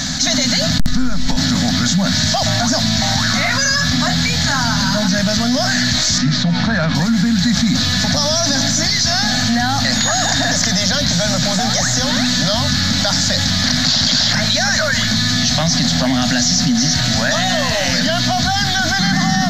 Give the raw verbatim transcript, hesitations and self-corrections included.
Je vais t'aider? Peu importe vos besoins. Oh, attention! Et voilà, votre pizza! Donc vous avez besoin de moi? Ils sont prêts à relever le défi. Faut pas avoir le vertige, hein? Non. Est-ce qu'il y a des gens qui veulent me poser une question? Non? Parfait. Aïe, aïe! Je pense que tu peux me remplacer ce midi. Ouais! Oh, il y a un problème, levez les bras!